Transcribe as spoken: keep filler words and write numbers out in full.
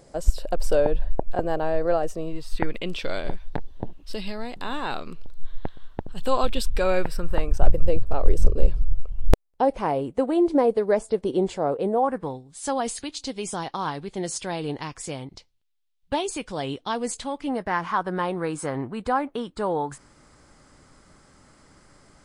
Last episode, and then I realised I needed to do an intro. So here I am. I thought I'd just go over some things I've been thinking about recently. Okay, the wind made the rest of the intro inaudible, so I switched to this I I with an Australian accent. Basically, I was talking about how the main reason we don't eat dogs